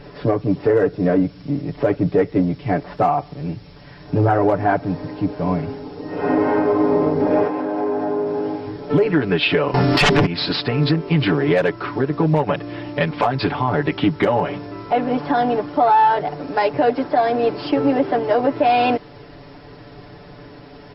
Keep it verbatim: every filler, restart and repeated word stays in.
smoking cigarettes, you know, you, it's like addicted, you can't stop, and no matter what happens, just keep going. Later in the show, Tiffany sustains an injury at a critical moment and finds it hard to keep going. Everybody's telling me to pull out. My coach is telling me to shoot me with some Novocaine.